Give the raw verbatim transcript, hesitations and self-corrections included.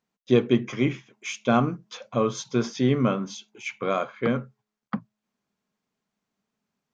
Der Begriff stammt aus der Seemannssprache.